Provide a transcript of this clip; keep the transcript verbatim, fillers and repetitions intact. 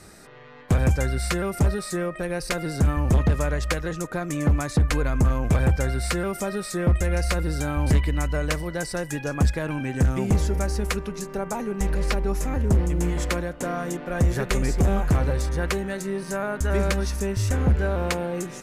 Corre atrás do seu, faz o seu, pega essa visão. Vão ter várias pedras no caminho, mas segura a mão. Corre atrás do seu, faz o seu, pega essa visão. Sei que nada levo dessa vida, mas quero um milhão. E isso vai ser fruto de trabalho, nem cansado eu falho. E minha história tá aí pra evidenciar. Já tomei pancadas, já dei minhas risadas, vivo feijadas.